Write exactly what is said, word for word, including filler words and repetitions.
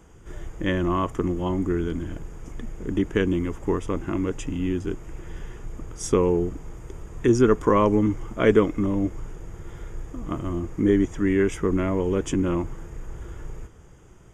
and often longer than that, depending, of course, on how much you use it. So, is it a problem? I don't know. Uh, maybe three years from now I'll let you know.